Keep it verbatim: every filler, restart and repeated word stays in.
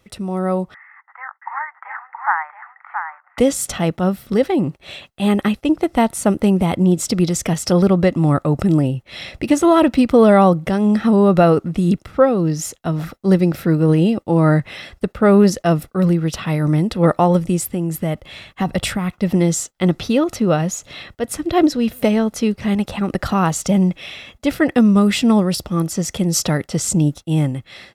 tomorrow. This type of living. And I think that that's something that needs to be discussed a little bit more openly, because a lot of people are all gung-ho about the pros of living frugally or the pros of early retirement or all of these things that have attractiveness and appeal to us. But sometimes we fail to kind of count the cost, and different emotional responses can start to sneak in.